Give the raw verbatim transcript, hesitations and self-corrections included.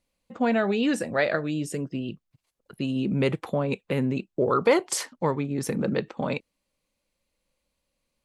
point are we using, right? Are we using the the midpoint in the orbit, or are we using the midpoint